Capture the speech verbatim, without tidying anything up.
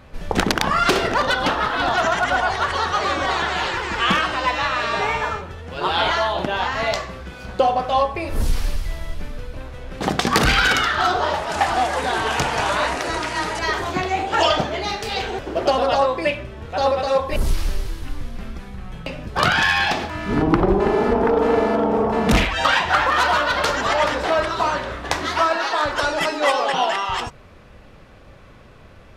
Ah, talaga. Wala. Wala. Toba topic. Toba topic. Toba topic.